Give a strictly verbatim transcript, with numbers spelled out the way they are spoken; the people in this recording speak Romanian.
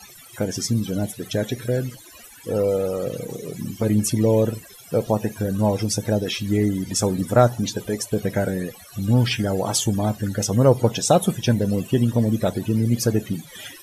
care se simt jenați de ceea ce cred, părinților, poate că nu au ajuns să creadă și ei, li s-au livrat niște texte pe care nu și le-au asumat încă sau nu le-au procesat suficient de mult, fie din comoditate, fie din lipsă de timp,